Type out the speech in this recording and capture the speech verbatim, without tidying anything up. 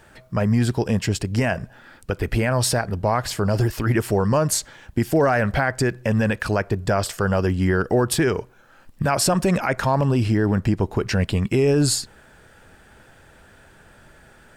my musical interest again. But the piano sat in the box for another three to four months before I unpacked it, and then it collected dust for another year or two. Now, something I commonly hear when people quit drinking is,